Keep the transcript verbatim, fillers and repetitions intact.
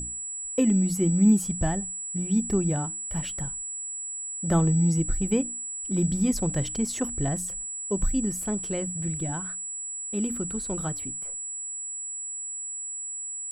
et le musée municipal l'Uitoya Kashta. Dans le musée privé, les billets sont achetés sur place au prix de cinq lev bulgares et les photos sont gratuites.